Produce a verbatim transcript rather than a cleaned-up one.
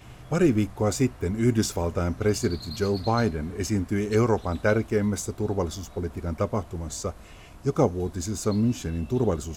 Pari viikkoa sitten Yhdysvaltain presidentti Joe Biden esiintyi Euroopan tärkeimmässä turvallisuuspolitiikan tapahtumassa, jokavuotisessa Münchenin turvallisuus